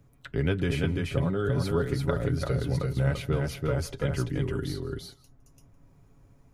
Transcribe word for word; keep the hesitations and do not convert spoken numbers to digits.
In addition, In addition Garner, Garner is recognized, is recognized as one of Nashville's, Nashville's best, best interviewers. interviewers.